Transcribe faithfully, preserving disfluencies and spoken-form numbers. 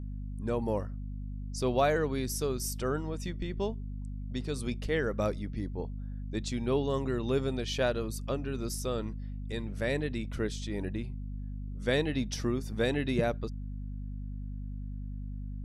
No more. So why are we so stern with you people? Because we care about you people, that you no longer live in the shadows under the sun in vanity Christianity, vanity truth, vanity apostolic.